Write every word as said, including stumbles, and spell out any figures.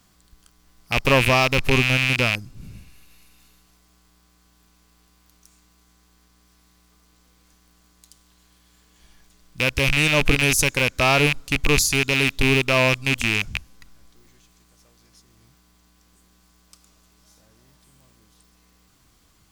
Aprovada por unanimidade. Determina ao primeiro secretário que proceda a leitura da ordem do dia.